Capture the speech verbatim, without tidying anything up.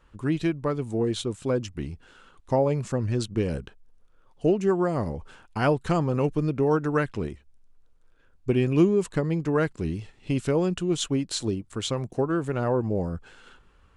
greeted by the voice of Fledgeby, calling from his bed, "Hold your row, I'll come and open the door directly." But in lieu of coming directly, he fell into a sweet sleep for some quarter of an hour more,